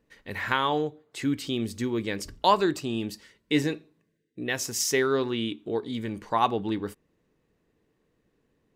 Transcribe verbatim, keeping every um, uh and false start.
And how two teams do against other teams isn't necessarily or even probably reflected